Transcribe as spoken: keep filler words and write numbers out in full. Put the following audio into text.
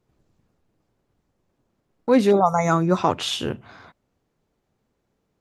我也觉得老南洋鱼好吃。